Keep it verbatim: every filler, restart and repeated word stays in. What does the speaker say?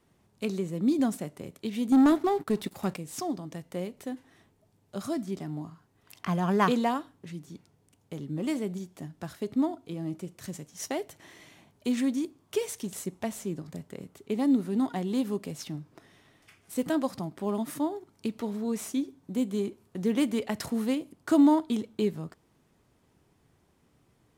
Elle les a mis dans sa tête. Et puis, il dit, maintenant que tu crois qu'elles sont dans ta tête, redis-la-moi. Alors là... Et là, je lui dis, elle me les a dites parfaitement, et on était très satisfaite. Et je lui dis, qu'est-ce qu'il s'est passé dans ta tête ? Et là, nous venons à l'évocation. C'est important pour l'enfant et pour vous aussi d'aider, de l'aider à trouver comment il évoque.